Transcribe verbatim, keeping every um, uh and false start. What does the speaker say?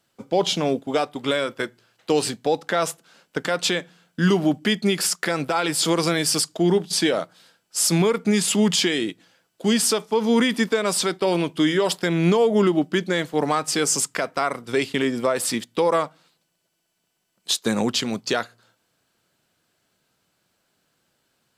започнало, когато гледате този подкаст. Така че любопитни скандали, свързани с корупция, смъртни случаи, кои са фаворитите на световното и още много любопитна информация с Катар две хиляди двадесет и втора. Ще научим от тях.